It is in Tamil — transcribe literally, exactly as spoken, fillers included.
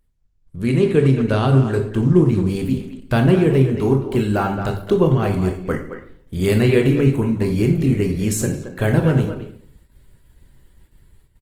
வினைகடிந்தாருள்ள துள்ளொளி மேவி தனையடைந்தோர்க்கெல்லான் தத்துவமாய் நிற்பள் எனையடிமை கொண்ட ஏந்திழை ஈசன் கணவனை